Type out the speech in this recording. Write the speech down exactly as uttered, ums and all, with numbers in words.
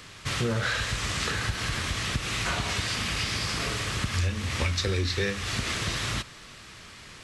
Yeah. Then what shall I say?